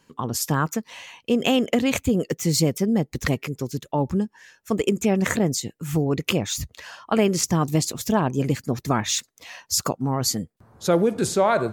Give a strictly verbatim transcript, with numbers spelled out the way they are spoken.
alle staten in één richting te zetten met betrekking tot het openen van de interne grenzen voor de kerst. Alleen de staat West-Australië ligt nog dwars. Scott Morrison. So we've decided